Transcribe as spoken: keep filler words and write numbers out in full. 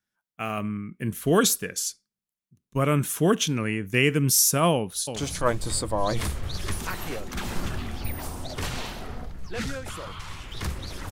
um, enforce this. But unfortunately, they themselves just trying to survive.